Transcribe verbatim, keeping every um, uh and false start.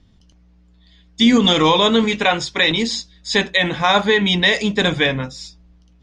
Tiun rolon mi transprenis, sed enhave mi ne intervenas.